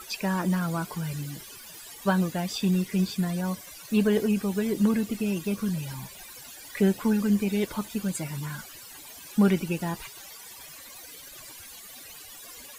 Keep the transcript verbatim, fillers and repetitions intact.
지가 나와 구하니 왕후가 심히 근심하여 입을 의복을 모르드게에게 보내어 그 굵은 배를 벗기고자 하나 모르드게가